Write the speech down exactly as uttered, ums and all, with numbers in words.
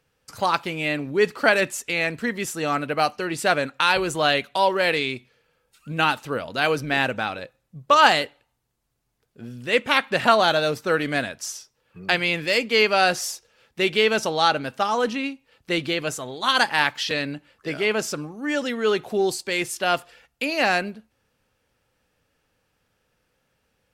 clocking in with credits and previously on at about thirty-seven, I was like already not thrilled. I was mad about it. But they packed the hell out of those thirty minutes. Hmm. I mean, they gave us they gave us a lot of mythology. They gave us a lot of action. They yeah. gave us some really, really cool space stuff. And